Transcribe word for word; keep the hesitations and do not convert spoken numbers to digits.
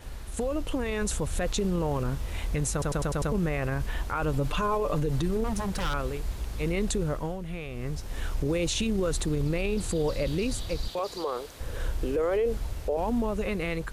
For the plans for fetching Lorna in some, some, some, some manner out of the power of the dunes entirely and into her own hands, where she was to remain for at least a fourth month, learning all Mother and Annie